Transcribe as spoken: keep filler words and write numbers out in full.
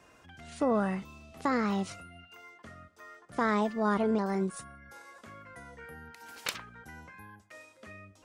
four, five. five watermelons.